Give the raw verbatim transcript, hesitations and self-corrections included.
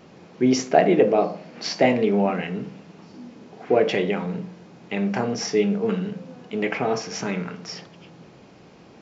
We studied about Stanley Warren, Hua Chai-yong, and Tan Sin-Aun in the class assignment.